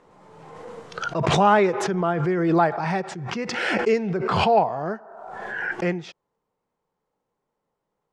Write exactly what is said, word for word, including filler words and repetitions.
apply it to my very life. I had to get in the car and